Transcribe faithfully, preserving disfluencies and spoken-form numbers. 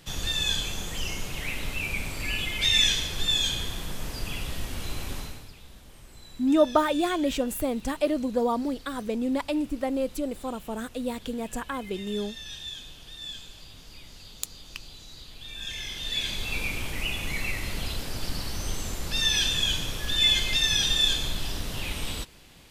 Nyumba ya Nation Center iri thutha wa Moi Avenue na enyitithanitio ni barabara ya Kenyatta Avenue.